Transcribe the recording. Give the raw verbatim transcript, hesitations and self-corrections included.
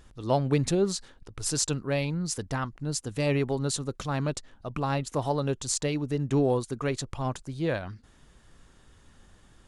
The long winters, the persistent rains, the dampness, the variableness of the climate obliged the Hollander to stay within doors the greater part of the year.